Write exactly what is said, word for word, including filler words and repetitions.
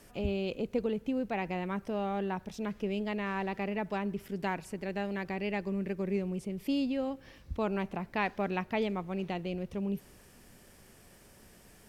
eh, este colectivo y para que además todas las personas que vengan a la carrera puedan disfrutar. Se trata de una carrera con un recorrido muy sencillo por, nuestras, por las calles más bonitas de nuestro municipio.